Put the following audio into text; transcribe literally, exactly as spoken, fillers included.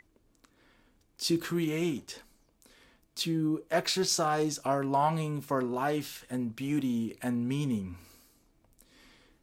to create, to exercise our longing for life and beauty and meaning.